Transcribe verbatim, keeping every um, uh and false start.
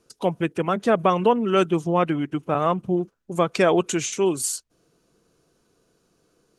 complètement, qui abandonnent leur devoir de, de parents pour, pour vaquer à autre chose.